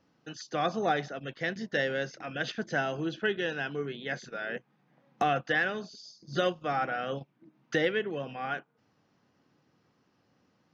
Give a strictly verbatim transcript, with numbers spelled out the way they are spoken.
and stars the likes of Mackenzie Davis, Amesh Patel, who was pretty good in that movie yesterday, uh, Daniel Zovato, David Wilmot,